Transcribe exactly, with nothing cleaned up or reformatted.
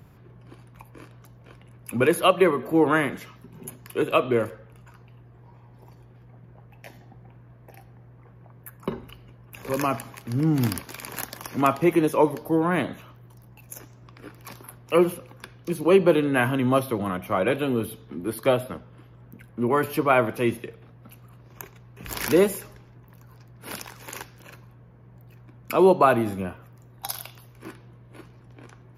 But it's up there with Cool Ranch. It's up there. But my, mmm, my picking is over Cool Ranch. It's, it's way better than that honey mustard one I tried. That thing was disgusting. The worst chip I ever tasted. This, I will buy these again.